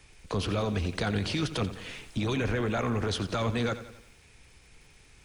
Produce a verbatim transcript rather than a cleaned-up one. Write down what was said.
consulado mexicano en Houston, y hoy les revelaron los resultados negativos